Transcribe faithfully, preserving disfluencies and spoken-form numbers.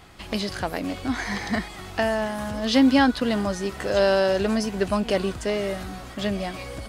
Et je travaille maintenant. euh, j'aime bien toutes les musiques, euh, les musiques de bonne qualité, j'aime bien.